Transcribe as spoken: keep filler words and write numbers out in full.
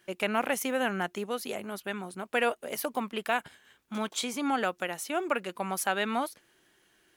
que no recibe donativos y ahí nos vemos, ¿no? Pero eso complica muchísimo la operación porque, como sabemos,